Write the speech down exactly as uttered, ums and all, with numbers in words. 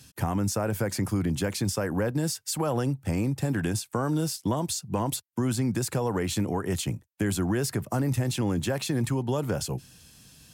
Common side effects include injection site redness, swelling, pain, tenderness, firmness, lumps, bumps, bruising, discoloration, or itching. There's a risk of unintentional injection into a blood vessel.